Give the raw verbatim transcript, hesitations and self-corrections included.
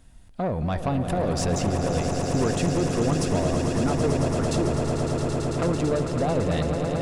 Oh, my fine fellow, says he to Billy, you are too good for one swallow, and not good enough for two. How would you like to die, then?